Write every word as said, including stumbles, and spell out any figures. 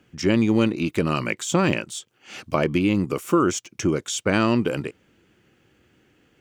genuine economic science by being the first to expound and